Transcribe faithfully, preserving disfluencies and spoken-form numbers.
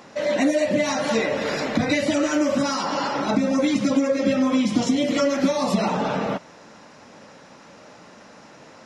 E nelle piazze, perché se un anno fa abbiamo visto quello che abbiamo visto, significa una cosa.